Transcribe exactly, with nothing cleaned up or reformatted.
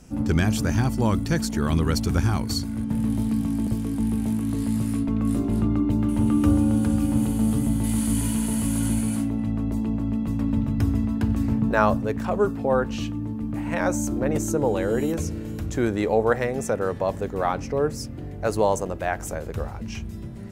to match the half-log texture on the rest of the house. Now, the covered porch has many similarities to the overhangs that are above the garage doors, as well as on the back side of the garage.